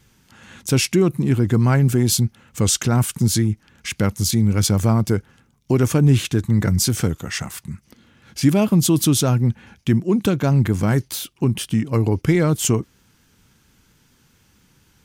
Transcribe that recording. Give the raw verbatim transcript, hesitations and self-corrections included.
zerstörten ihre Gemeinwesen, versklavten sie, sperrten sie in Reservate oder vernichteten ganze Völkerschaften. Sie waren sozusagen dem Untergang geweiht und die Europäer zur